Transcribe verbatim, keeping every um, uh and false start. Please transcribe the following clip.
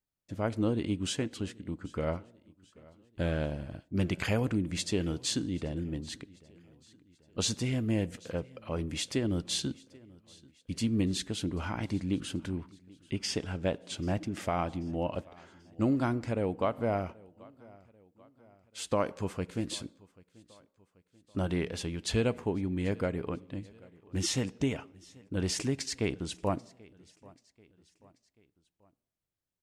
Det er faktisk noget af det egocentriske, du kan gøre. Uh, men det kræver, at du investerer noget tid i et andet menneske. Og så det her med at, at, at investere noget tid i de mennesker, som du har i dit liv, som du ikke selv har valgt, som er din far og din mor. Og nogle gange kan der jo godt være støj på frekvensen. Når det, altså jo tættere på, jo mere gør det ondt, ikke? Men selv der, når det er slægtskabets bånd,